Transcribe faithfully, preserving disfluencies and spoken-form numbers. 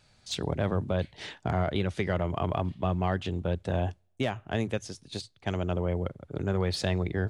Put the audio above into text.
or whatever, but uh, you know, figure out a, a, a margin. But uh, yeah, I think that's just, just kind of another way another way of saying what you're